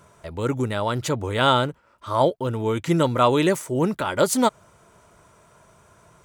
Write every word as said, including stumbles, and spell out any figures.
Cyber गुन्यांवाच्या भंयान हांव अनवळखी नंबरांवयले फोन काडच ना.